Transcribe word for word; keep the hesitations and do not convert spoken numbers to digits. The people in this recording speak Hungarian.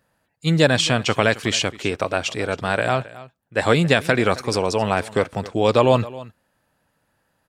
Ingyenesen csak a legfrissebb két adást éred már el, de ha ingyen feliratkozol az onlifekör pont hu oldalon,